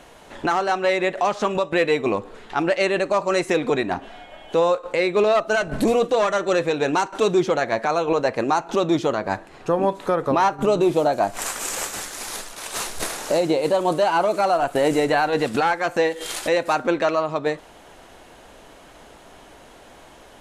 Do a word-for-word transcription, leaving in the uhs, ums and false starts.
না হলে আমরা এই রেট অসম্ভব রেট, এগুলো আমরা এই রেটে কখনোই সেল করি না। তো এইগুলো আপনারা দ্রুত অর্ডার করে ফেলবেন মাত্র দুইশো টাকায়। কালারগুলো দেখেন মাত্র দুইশো টাকা, চমৎকার কালার, মাত্র দুইশো টাকা। এই যে এটার মধ্যে আরো কালার আছে, এই যে এই যে আরো যে ব্ল্যাক আছে, এই যে পার্পল কালার হবে।